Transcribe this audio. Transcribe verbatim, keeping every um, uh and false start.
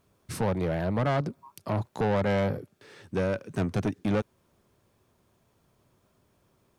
Kalifornia elmarad, akkor... De nem, tehát egy illat